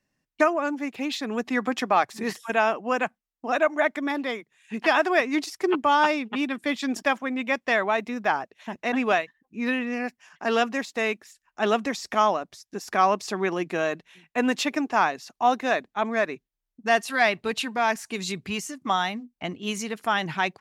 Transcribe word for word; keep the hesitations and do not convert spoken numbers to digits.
Go on vacation with your ButcherBox is what uh, what uh, what I'm recommending. Yeah, other way, you're just going to buy meat and fish and stuff when you get there. Why do that? Anyway, you, I love their steaks. I love their scallops. The scallops are really good. And the chicken thighs, all good. I'm ready. That's right. ButcherBox gives you peace of mind and easy to find high